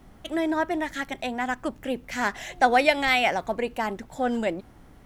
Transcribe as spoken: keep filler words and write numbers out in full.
น้อยๆเป็นราคากันเองน่ารักกรุบกริบค่ะแต่ว่ายังไงอ่ะเราก็บริการทุกคนเหมือน